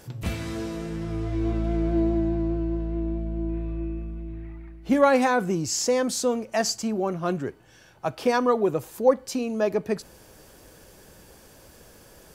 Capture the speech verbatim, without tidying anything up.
Here I have the Samsung S T one hundred, a camera with a fourteen megapixel